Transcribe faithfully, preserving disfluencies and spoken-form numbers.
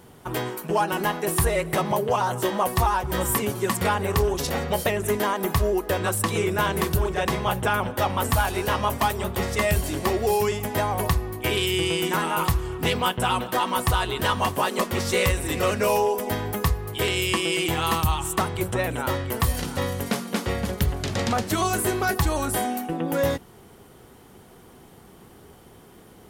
Bwana nateseka, mawazo mafanyo sije zikanirusha. Mapenzi nanivuta na siki nanivunja, ni matamu kama sali na mafanyo kishenzi. Woi yeah. Ni matamu kama sali na mafanyo kishenzi. No no yeah. Staki tena machozi machozi.